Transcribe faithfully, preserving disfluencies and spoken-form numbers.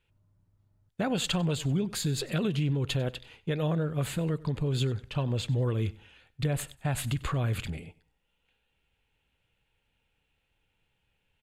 That was Thomas Wilkes's Elegy Motet in honor of fellow composer Thomas Morley, Death Hath Deprived Me.